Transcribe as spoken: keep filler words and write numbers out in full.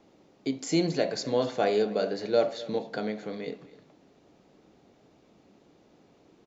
It seems like a small fire but there's a lot of smoke coming from it.